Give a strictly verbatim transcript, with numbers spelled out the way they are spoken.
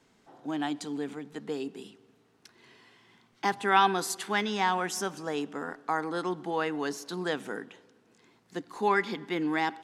when I delivered the baby. After almost twenty hours of labor, our little boy was delivered. The cord had been wrapped